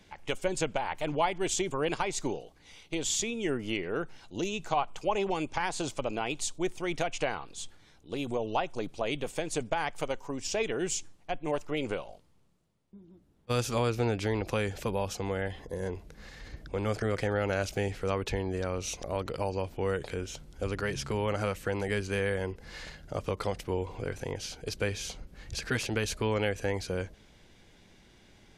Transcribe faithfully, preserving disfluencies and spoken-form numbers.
Defensive back and wide receiver in high school. His senior year, Lee caught twenty-one passes for the Knights with three touchdowns. Lee will likely play defensive back for the Crusaders at North Greenville. Well, it's always been a dream to play football somewhere, and when North Greenville came around and asked me for the opportunity, I was all, I was all for it because it was a great school, and I have a friend that goes there, and I feel comfortable with everything. It's, it's based, it's a Christian-based school and everything, so.